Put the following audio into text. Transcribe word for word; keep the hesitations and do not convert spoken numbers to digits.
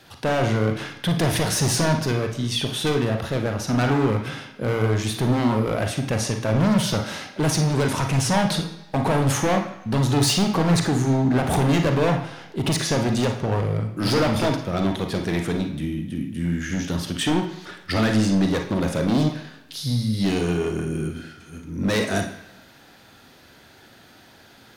euh, tout à fait cessante à Tilly-sur-Seulles et après vers Saint-Malo, euh, justement, euh, à suite à cette annonce. Là, c'est une nouvelle fracassante. Encore une fois, dans ce dossier, comment est-ce que vous l'apprenez d'abord et qu'est-ce que ça veut dire pour... Euh, Je l'apprends par un entretien téléphonique du, du, du juge d'instruction. J'en avise immédiatement la famille qui euh, met un